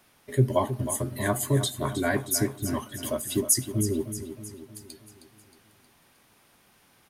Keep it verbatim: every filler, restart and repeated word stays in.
Von der Strecke braucht man von Erfurt nach Leipzig nur noch etwa vierzig Minuten.